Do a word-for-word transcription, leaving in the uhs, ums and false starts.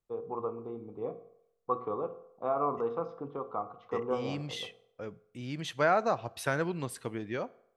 e, burada mı değil mi diye bakıyorlar. Eğer E, oradaysa sıkıntı yok kanka, e, çıkabiliyorsun yani öyle. iyiymiş. E, iyiymiş bayağı da hapishane bunu nasıl kabul ediyor?